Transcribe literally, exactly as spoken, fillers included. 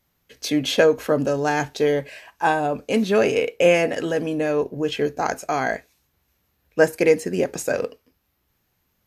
to choke from the laughter, um, enjoy it and let me know what your thoughts are. Let's get into the episode.